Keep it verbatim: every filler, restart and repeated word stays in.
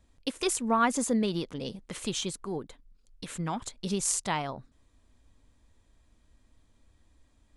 If this rises immediately, the fish is good. If not, it is stale.